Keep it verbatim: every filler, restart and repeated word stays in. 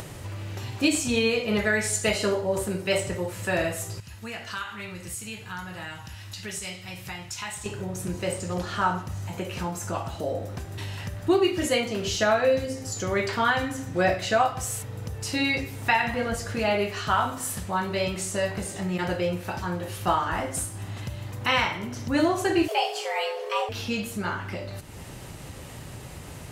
This year, in a very special Awesome Festival first, we are partnering with the City of Armidale to present a fantastic Awesome Festival hub at the Kelmscott Hall. We'll be presenting shows, story times, workshops, two fabulous creative hubs, one being circus and the other being for under fives. And we'll also be featuring a kids market.